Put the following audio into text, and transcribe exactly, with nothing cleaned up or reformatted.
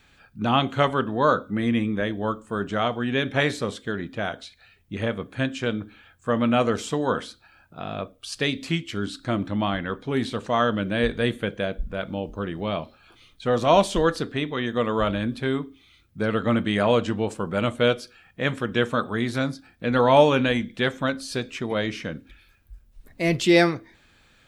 Non-covered work, meaning they worked for a job where you didn't pay Social Security tax. You have a pension from another source. Uh, state teachers come to mind, or police or firemen. They they fit that, that mold pretty well. So there's all sorts of people you're going to run into that are going to be eligible for benefits and for different reasons, and they're all in a different situation. And Jim,